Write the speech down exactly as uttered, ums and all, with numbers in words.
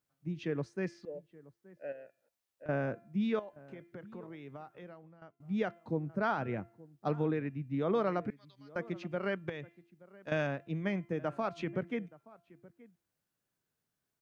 dice lo stesso eh, eh, Dio che percorreva era una via contraria al volere di Dio. Allora la prima domanda che ci verrebbe eh, in mente da farci è perché